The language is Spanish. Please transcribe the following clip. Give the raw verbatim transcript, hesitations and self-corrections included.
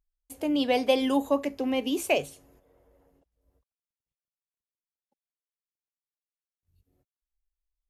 este nivel de lujo que tú me dices?